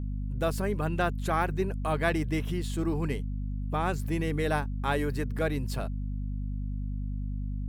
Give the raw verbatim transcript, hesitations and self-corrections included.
दसैँभन्दा चार दिन अगाडिदेखि सुरु हुने पाँच दिने मेला आयोजित गरिन्छ।